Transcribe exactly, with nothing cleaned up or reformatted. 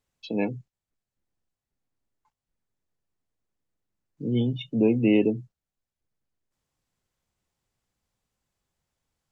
né? Gente, que doideira.